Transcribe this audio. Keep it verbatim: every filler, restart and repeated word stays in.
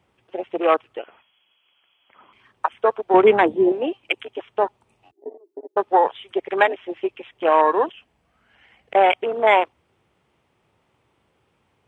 δραστηριότητα. Αυτό που μπορεί να γίνει, εκεί και αυτό από συγκεκριμένες συνθήκες και όρους, ε, είναι